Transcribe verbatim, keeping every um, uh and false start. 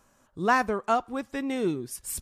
Lather up with the news.